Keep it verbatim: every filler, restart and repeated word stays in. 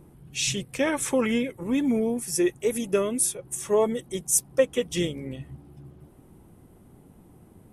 She carefully removed the evidence from its packaging.